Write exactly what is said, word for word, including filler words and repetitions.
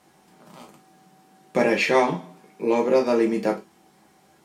Per això, l'obra delimita